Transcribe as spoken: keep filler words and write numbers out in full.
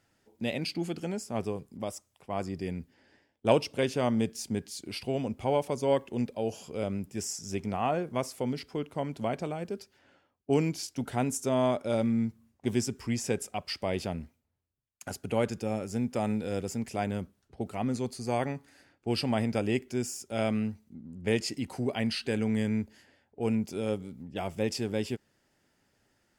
eine Endstufe drin ist, also was quasi den Lautsprecher mit, mit Strom und Power versorgt und auch ähm, das Signal, was vom Mischpult kommt, weiterleitet. Und du kannst da ähm, gewisse Presets abspeichern. Das bedeutet, da sind dann, äh, das sind kleine Programme sozusagen, wo schon mal hinterlegt ist, ähm, welche I Q-Einstellungen und äh, ja, welche, welche